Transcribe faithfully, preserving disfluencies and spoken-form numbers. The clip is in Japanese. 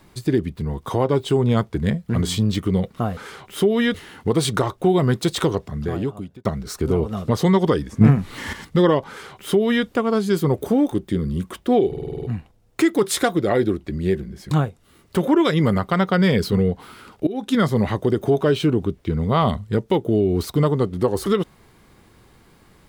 フジテレビっていうのは川田町にあってね、あの新宿の、うんはい、そういう私学校がめっちゃ近かったんで、はいはい、よく行ってたんですけど、まあ、そんなことはいいですね、うん、だからそういった形でその校区っていうのに行くと、うん、結構近くでアイドルって見えるんですよ、はい、ところが今なかなかねその大きなその箱で公開収録っていうのがやっぱこう少なくなって、だからそれで